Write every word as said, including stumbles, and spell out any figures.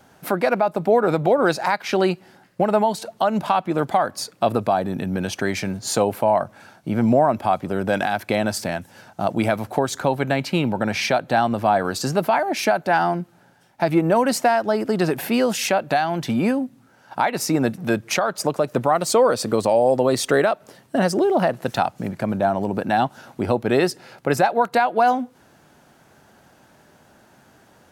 Forget about the border. The border is actually one of the most unpopular parts of the Biden administration so far, even more unpopular than Afghanistan. Uh, we have, of course, covid nineteen. We're going to shut down the virus. Is the virus shut down? Have you noticed that lately? Does it feel shut down to you? I just see in the, the charts look like the Brontosaurus. It goes all the way straight up and has a little head at the top, maybe coming down a little bit now. We hope it is. But has that worked out well?